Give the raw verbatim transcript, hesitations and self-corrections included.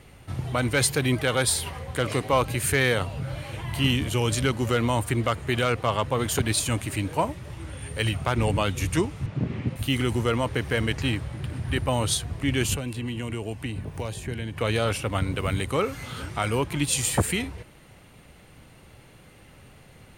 Manifeste d'intérêt quelque part qui fait, qui, j'aurais dit, le gouvernement fait une backpédale par rapport avec cette décision qu'il fin prend. Elle n'est pas normale du tout. Qui le gouvernement peut permettre de dépenser plus de soixante-dix millions d'euros pour assurer le nettoyage devant l'école, alors qu'il suffit